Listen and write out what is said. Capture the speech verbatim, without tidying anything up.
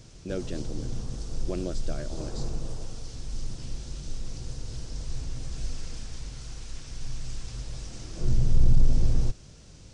No, gentlemen. One must die honest.